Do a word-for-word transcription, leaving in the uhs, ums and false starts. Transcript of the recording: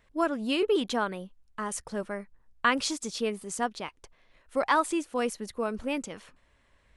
"What'll you be, Johnny?" asked Clover, anxious to change the subject, for Elsie's voice was growing plaintive.